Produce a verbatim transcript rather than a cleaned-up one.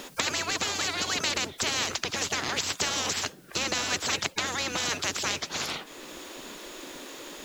I mean, we've only really made a dent because there are still, you know, it's like every month, it's like,